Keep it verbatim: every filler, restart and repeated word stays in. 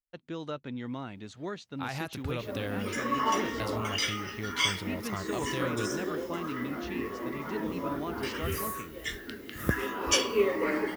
That build-up in your mind is worse than the I situation. I had to put up there as one of my favorite hero turns of all time. So up there with never finding new cheese that he didn't even want to start looking.